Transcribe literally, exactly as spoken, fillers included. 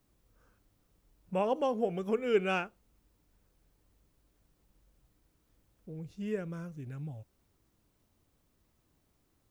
หมอก็มองผมเหมือนคนอื่นอะคงเหี้ยมากสินะหมอ